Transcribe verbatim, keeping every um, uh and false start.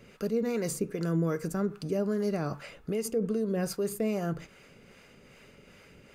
But it ain't a secret no more because I'm yelling it out. Mister Blue messed with Sam.